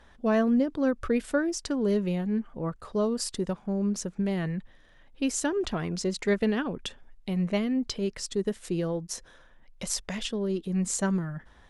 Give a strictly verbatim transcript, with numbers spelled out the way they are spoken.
While Nibbler prefers to live in or close to the homes of men, he sometimes is driven out and then takes to the fields, especially in summer,